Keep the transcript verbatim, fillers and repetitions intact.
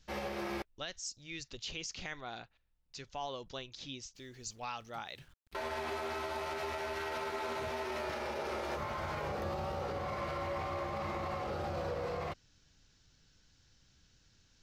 Let's use the chase camera to follow Blaine Keys through his wild ride.